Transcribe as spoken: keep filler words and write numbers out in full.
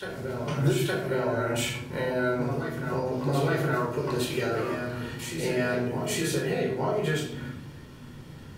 This is Tech Avalanche, and my wife and I, well, my wife and I were putting this together, and she said, hey, why don't you just